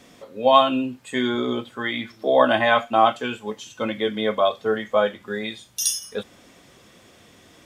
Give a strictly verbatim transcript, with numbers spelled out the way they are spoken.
one, two, three, four and a half notches, which is going to give me about thirty-five degrees.